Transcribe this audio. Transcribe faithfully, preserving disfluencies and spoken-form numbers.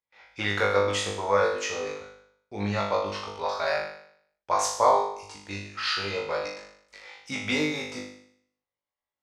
Или, как обычно бывает у человека: у меня подушка плохая, поспал и теперь шея болит. И бегаете